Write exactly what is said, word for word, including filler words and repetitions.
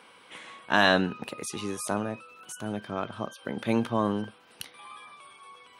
Um, okay, so she's a stamina, stamina card, hot spring ping pong.